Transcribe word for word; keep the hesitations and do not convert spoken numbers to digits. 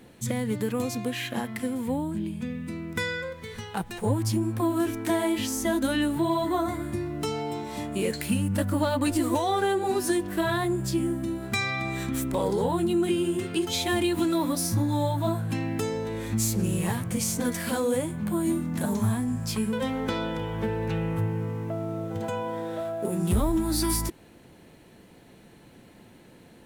Це відрос би шаки волі, а потім повертаєшся до Львова, який так вабить горе музикантів, в полоні мрій і чарівного слова, сміятись над халепою талантів. У ньому зустрічаєш